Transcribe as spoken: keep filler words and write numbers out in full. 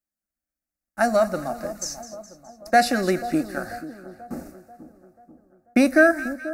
I love the Muppets, especially Beaker. Beaker